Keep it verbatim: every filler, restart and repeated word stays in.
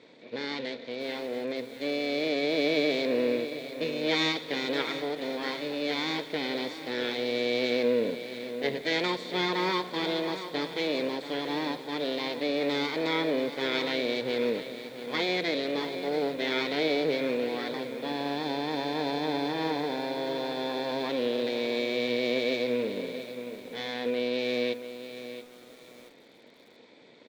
مالك يوم الدين إياك نعبد وإياك نستعين اهدنا الصراط المستقيم صراط الذين أنعمت عليهم غير المغضوب عليهم ولا الضالين آمين.